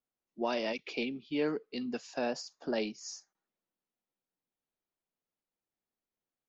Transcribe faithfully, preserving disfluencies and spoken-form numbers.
why I came here in the first place.